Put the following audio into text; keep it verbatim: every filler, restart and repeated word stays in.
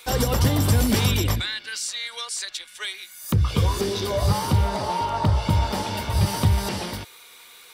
Your dreams to me. Fantasy will set you free. Close your eyes.